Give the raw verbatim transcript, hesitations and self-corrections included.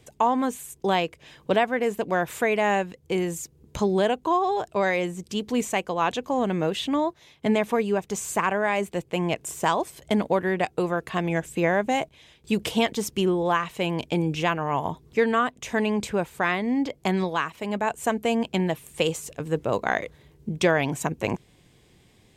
It's almost like whatever it is that we're afraid of is political or is deeply psychological and emotional, and therefore you have to satirize the thing itself in order to overcome your fear of it. You can't just be laughing in general. You're not turning to a friend and laughing about something in the face of the Bogart during something.